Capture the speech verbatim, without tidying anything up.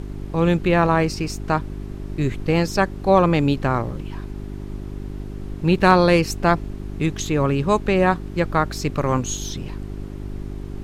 olympialaisista yhteensä kolme mitallia. Mitalleista yksi oli hopea ja kaksi pronssia.